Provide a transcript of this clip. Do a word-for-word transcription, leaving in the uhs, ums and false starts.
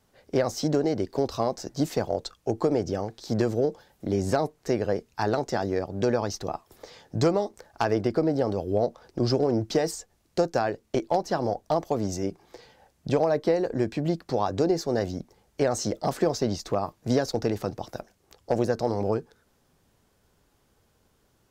et ainsi donner des contraintes différentes aux comédiens qui devront les intégrer à l'intérieur de leur histoire. Demain, avec des comédiens de Rouen, nous jouerons une pièce totale et entièrement improvisée, durant laquelle le public pourra donner son avis et ainsi influencer l'histoire via son téléphone portable. On vous attend nombreux.